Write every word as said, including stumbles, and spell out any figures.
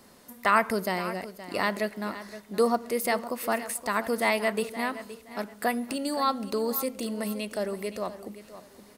Start हो जाएगा। याद रखना, दो हफ्ते से आपको फर्क स्टार्ट हो जाएगा दिखना, और कंटिन्यू आप दो से तीन महीने करोगे तो आपको